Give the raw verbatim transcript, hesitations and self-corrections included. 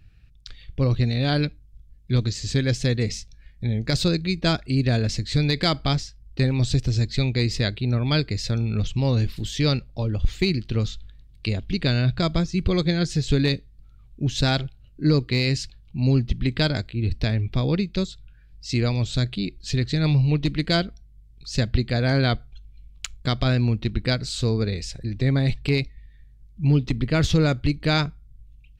Por lo general, lo que se suele hacer es, en el caso de Krita, ir a la sección de capas. Tenemos esta sección que dice aquí normal, que son los modos de fusión o los filtros que aplican a las capas, y por lo general se suele usar lo que es multiplicar. Aquí está en favoritos. Si vamos aquí, seleccionamos multiplicar, se aplicará la capa de multiplicar sobre esa. El tema es que multiplicar solo aplica